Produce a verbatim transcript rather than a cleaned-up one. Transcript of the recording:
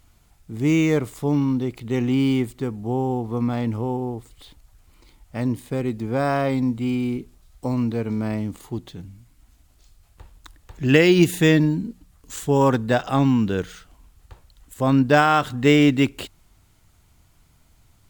Weer vond ik de liefde boven mijn hoofd en verdwijn die onder mijn voeten. Leven voor de ander. Vandaag deed ik